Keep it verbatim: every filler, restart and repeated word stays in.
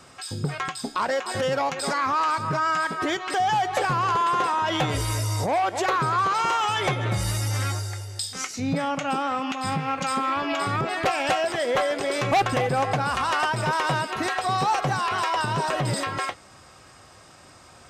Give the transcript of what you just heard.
अरे तेरो कहाँ काटते जाई हो जाई सिया रामा रामा तेरे में हो तेरो कहाँ गाँठ को जाई